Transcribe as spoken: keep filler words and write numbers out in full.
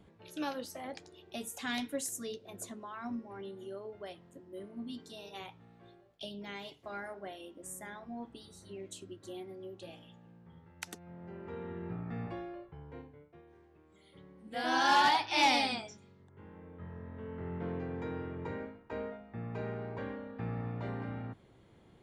His mother said, "It's time for sleep, and tomorrow morning you'll awake. The moon will begin at a night far away. The sun will be here to begin a new day." The end.